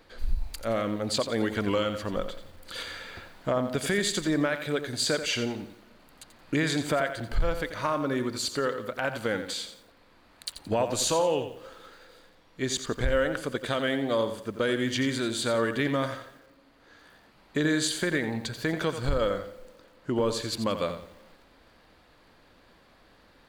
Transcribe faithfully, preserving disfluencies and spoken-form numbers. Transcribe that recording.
um, and something we can learn from it. Um, the Feast of the Immaculate Conception is in fact in perfect harmony with the spirit of Advent. While the soul is preparing for the coming of the baby Jesus, our Redeemer, it is fitting to think of her who was his mother.